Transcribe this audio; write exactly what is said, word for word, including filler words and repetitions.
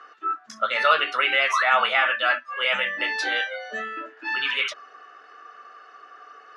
Okay, it's only been three minutes now. We haven't done. We haven't been to. We need to get to.